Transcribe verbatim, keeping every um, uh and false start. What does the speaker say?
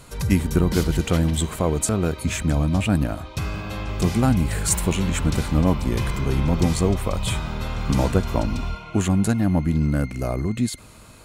Ich drogę wytyczają zuchwałe cele i śmiałe marzenia. To dla nich stworzyliśmy technologię, której mogą zaufać. Modecom. Urządzenia mobilne dla ludzi z